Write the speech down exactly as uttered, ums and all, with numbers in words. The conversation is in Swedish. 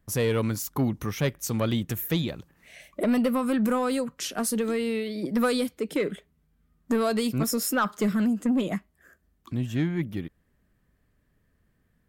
säger om ett skolprojekt som var lite fel. Ja, men det var väl bra gjort. Alltså det var ju det var jättekul. Det var det gick bara mm. så snabbt, jag hann inte med. Nu ljuger du.